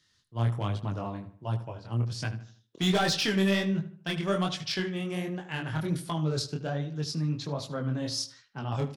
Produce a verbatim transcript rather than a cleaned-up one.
Likewise, my darling. Likewise, one hundred percent. For you guys tuning in, thank you very much for tuning in and having fun with us today, listening to us reminisce. And I hope